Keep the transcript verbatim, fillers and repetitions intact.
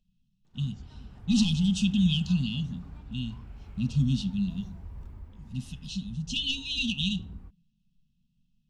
嗯，我小时候去动物园看老虎，嗯，我特别喜欢老虎。我的发誓，我说将来我也要养一个。